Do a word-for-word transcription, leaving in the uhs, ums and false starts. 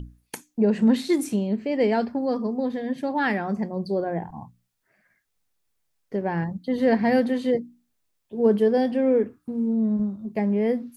有什么事情非得要通过和陌生人说话，然后才能做得了，对吧？就是还有就是，我觉得就是嗯，感觉